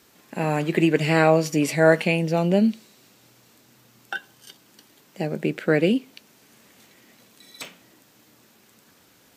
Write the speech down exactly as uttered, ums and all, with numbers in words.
Uh, you could even house these hurricanes on them. That would be pretty.